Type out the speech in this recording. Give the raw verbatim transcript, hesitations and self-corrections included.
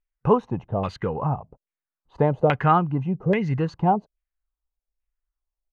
Postage costs go up. Stamps dot com gives you crazy discounts